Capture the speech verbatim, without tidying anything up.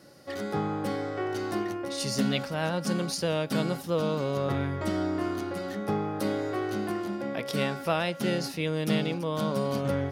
She's in the clouds and I'm stuck on the floor. I can't fight this feeling anymore.